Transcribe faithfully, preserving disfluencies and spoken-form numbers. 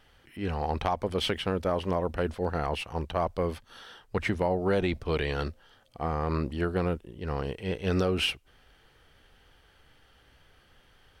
you know, on top of a six hundred thousand dollars paid for house, on top of what you've already put in, um, you're going to, you know, in, in those